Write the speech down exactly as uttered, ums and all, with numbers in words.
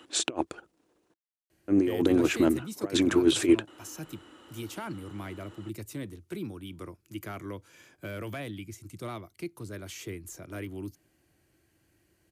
Stop. And the old Englishman, rising to his feet. Passati dieci anni ormai dalla pubblicazione del primo libro di Carlo eh, Rovelli, che si intitolava Che cos'è la scienza? La rivoluzione.